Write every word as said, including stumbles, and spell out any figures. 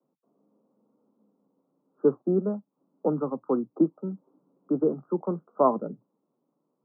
Für viele unserer Politiken, die wir in Zukunft fordern.